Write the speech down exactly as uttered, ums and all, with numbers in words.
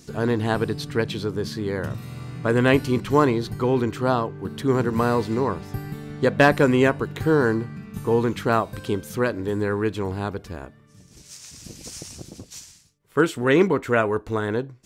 uninhabited stretches of the Sierra. By the nineteen twenties, golden trout were two hundred miles north. Yet back on the Upper Kern, golden trout became threatened in their original habitat. First rainbow trout were planted,